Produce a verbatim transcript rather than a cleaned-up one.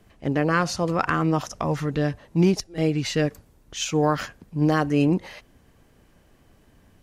En daarnaast hadden we aandacht over de niet-medische zorg nadien.